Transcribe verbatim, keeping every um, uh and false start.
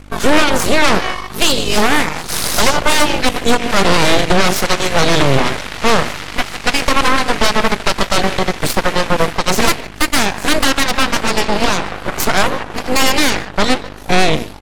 Giulia, via! Allora poi dapat yung marami, doon sa naging naliliwa. Oh, nakita mo naman ang bata na nagpapatalo na gusto ko na naman ko kasi. Tata, saan bata na ba nakaliliwa? Saan? Naya na. Bakit? Eh.